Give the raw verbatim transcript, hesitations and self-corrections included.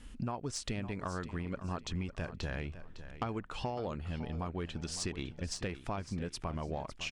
Notwithstanding our agreement not to meet that day, I would call on him in my way to the city and stay five minutes by my watch.